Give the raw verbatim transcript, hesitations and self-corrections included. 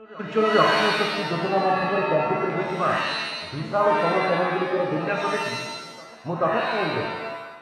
ଅଞ୍ଚଳରେ ଅକ୍ଷୟ ଶକ୍ତି ଯୋଜନା ମାଧ୍ୟମରେ ବ୍ୟାପିତ ହେଉଥିବା ବିଶାଳ ସୌର ପବନଗୁଡ଼ିକର ବିନ୍ୟାସ ଦେଖି ମୁଁ ତଥାପି କହିଲି